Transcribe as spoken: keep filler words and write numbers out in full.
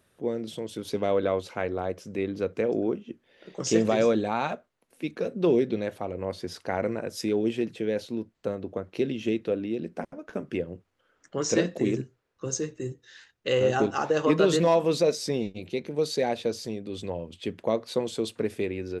o Anderson, se você vai olhar os highlights deles até hoje, Com quem vai certeza. olhar fica doido, né? Fala, nossa, esse cara, na- se hoje ele tivesse lutando com aquele jeito ali, ele tava campeão. Com Tranquilo, certeza. Com certeza. É, a, tranquilo. a E derrota dos dele. novos, assim, o que que você acha, assim, dos novos? Tipo, qual que são os seus preferidos,